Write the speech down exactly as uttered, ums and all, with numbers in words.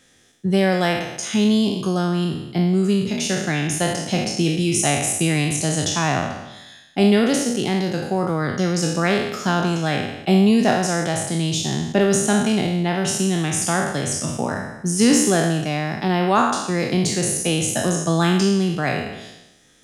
They are like tiny, glowing, and moving picture frames that depict the abuse I experienced as a child. I noticed at the end of the corridor there was a bright, cloudy light. I knew that was our destination, but it was something I'd never seen in my star place before. Zeus led me there, and I walked through it into a space that was blindingly bright.